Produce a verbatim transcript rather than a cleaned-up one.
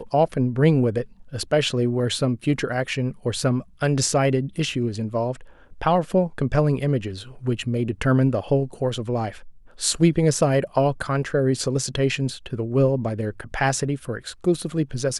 often bring with it, especially where some future action or some undecided issue is involved, powerful, compelling images which may determine the whole course of life, sweeping aside all contrary solicitations to the will by their capacity for exclusively possessing